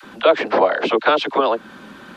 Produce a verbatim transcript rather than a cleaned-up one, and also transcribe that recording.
induction fire. So consequently,